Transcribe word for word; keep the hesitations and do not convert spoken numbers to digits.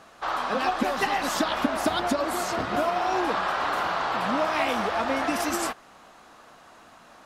And that feels like a shot from Santos. No way! I mean, this is...